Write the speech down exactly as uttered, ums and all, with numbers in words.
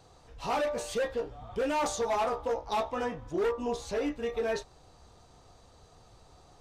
हर एक सिख बिना स्वार्थ तो अपने वोट नूं सही तरीके नाल